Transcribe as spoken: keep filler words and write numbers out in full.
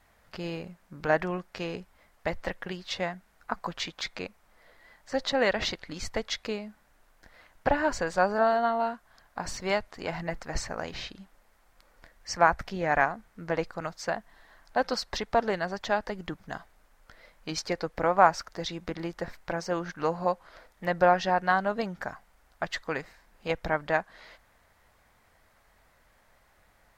bledulky, petrklíče a kočičky. Začaly rašit lístečky, Praha se zazelenala a svět je hned veselejší. Svátky jara, Velikonoce, letos připadly na začátek dubna. Jistě to pro vás, kteří bydlíte v Praze už dlouho, nebyla žádná novinka, ačkoliv je pravda,